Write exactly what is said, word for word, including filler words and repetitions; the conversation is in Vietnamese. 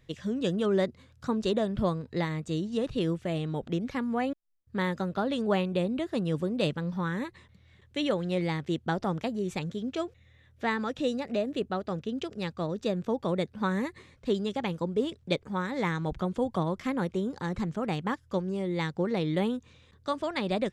Việc hướng dẫn du lịch không chỉ đơn thuần là chỉ giới thiệu về một điểm tham quan, mà còn có liên quan đến rất là nhiều vấn đề văn hóa. Ví dụ như là việc bảo tồn các di sản kiến trúc. Và mỗi khi nhắc đến việc bảo tồn kiến trúc nhà cổ trên phố cổ Địch Hóa, thì như các bạn cũng biết, Địch Hóa là một con phố cổ khá nổi tiếng ở thành phố Đài Bắc cũng như là của Đài Loan. Con phố này đã được